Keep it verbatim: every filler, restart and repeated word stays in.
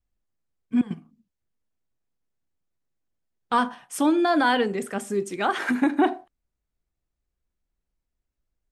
うん。あ、そんなのあるんですか、数値が。